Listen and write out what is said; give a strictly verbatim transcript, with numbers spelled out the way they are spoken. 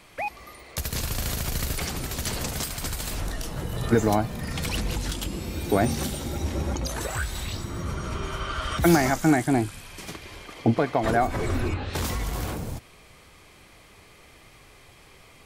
เรียบร้อยสวยข้างในครับข้างในข้างในผมเปิดกล่องไปแล้ว